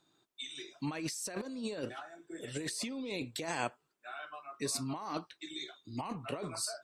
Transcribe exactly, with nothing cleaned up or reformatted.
My seven-year resume gap is marked not drugs.